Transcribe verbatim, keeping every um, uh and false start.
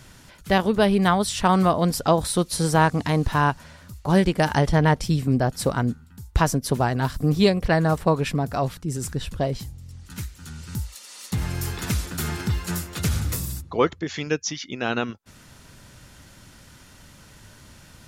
Darüber hinaus schauen wir uns auch sozusagen ein paar goldige Alternativen dazu an, passend zu Weihnachten. Hier ein kleiner Vorgeschmack auf dieses Gespräch. Gold befindet sich in einem